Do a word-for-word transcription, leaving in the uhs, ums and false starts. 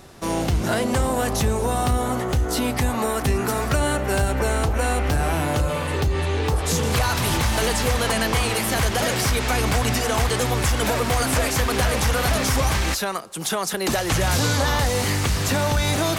I know what you want. 지금 모든 건 blah blah blah blah blah. 숨가비 달라진 오늘의 난 내일의 사다 달려가시에 빨간 불이 들어오는데도 멈추는 법을 몰라 트랙 세번 달린 줄 알았던 트럭 좀 천천히 달리자 Tonight 저 위로